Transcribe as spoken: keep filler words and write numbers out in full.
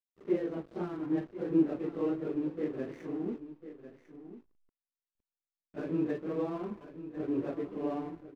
che è zapsana nel první kapitole první pět veršů. První Petrova, první kapitola,